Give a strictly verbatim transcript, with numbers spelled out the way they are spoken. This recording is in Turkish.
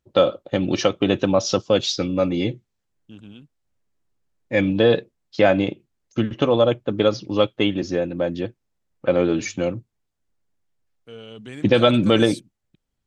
Bu da hem uçak bileti masrafı açısından iyi, Hı hı. hem de yani kültür olarak da biraz uzak değiliz yani bence. Ben öyle Hı hı. düşünüyorum. Ee, benim Bir bir de ben böyle arkadaş...